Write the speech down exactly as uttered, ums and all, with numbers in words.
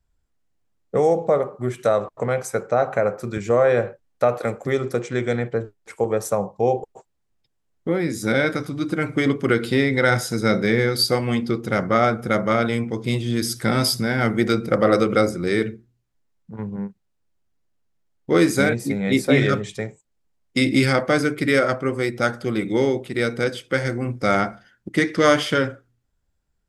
Opa, Gustavo, como é que você tá, cara? Tudo jóia? Tá tranquilo? Tô te ligando aí pra gente conversar um pouco. Pois é, tá tudo tranquilo por aqui, graças a Deus. Só muito trabalho, trabalho e um pouquinho de descanso, né? A vida do trabalhador brasileiro. Uhum. Pois é, Sim, e, sim, é isso e, e, aí. A ra- gente tem. e- e, rapaz, eu queria aproveitar que tu ligou, eu queria até te perguntar, o que que tu acha?